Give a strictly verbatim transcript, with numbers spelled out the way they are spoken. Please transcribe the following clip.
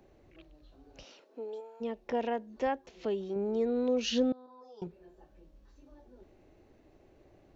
Меня города твои не нужны.